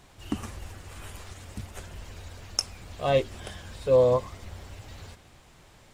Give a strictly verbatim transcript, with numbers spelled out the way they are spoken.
Alright, so